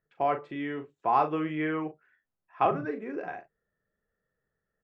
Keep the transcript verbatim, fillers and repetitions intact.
talk to you, follow you? How do they do that?